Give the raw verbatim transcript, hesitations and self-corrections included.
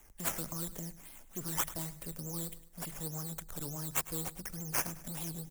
Mister Arthur reversed back to the wood as if he wanted to put a wide space between himself and Hetty.